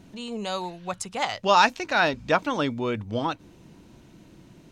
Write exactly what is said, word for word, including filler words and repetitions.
do you know what to get? Well, I think I definitely would want